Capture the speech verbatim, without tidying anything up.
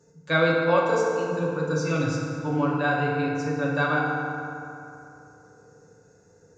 Caben otras interpretaciones, como la de que se trataba